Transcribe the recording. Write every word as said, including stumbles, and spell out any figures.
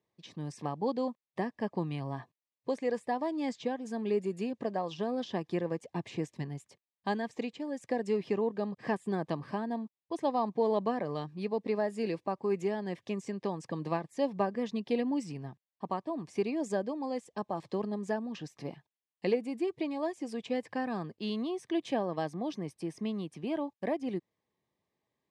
личную свободу так, как умела. После расставания с Чарльзом леди Ди продолжала шокировать общественность. Она встречалась с кардиохирургом Хаснатом Ханом. По словам Пола Баррелла, его привозили в покой Дианы в Кенсингтонском дворце в багажнике лимузина, а потом всерьез задумалась о повторном замужестве. Леди Ди принялась изучать Коран и не исключала возможности сменить веру ради любви.